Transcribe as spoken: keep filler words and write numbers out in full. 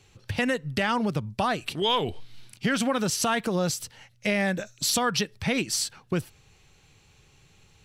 pin it down with a bike. Whoa. Here's one of the cyclists and Sergeant Pace with